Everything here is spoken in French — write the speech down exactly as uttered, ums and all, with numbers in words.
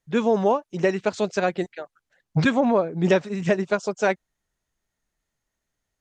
devant moi, il allait faire sentir à quelqu'un. Devant moi, mais il, a- il allait faire sentir à...